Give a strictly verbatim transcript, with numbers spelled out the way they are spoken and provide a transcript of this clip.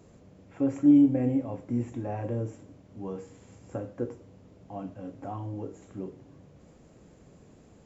firstly many of these ladders were sited on a downward slope